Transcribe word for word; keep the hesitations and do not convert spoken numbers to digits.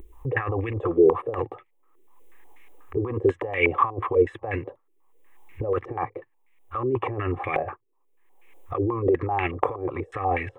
and how the winter war felt. The winter's day halfway spent. No attack, only cannon fire. A wounded man quietly sighs.